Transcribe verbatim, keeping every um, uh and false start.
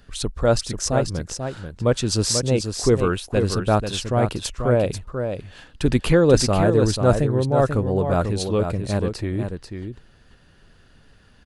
suppressed, suppressed excitement, excitement, much as a snake as a quivers snake that is about to strike its prey. prey. To the careless eye, there was nothing remarkable about his look and attitude.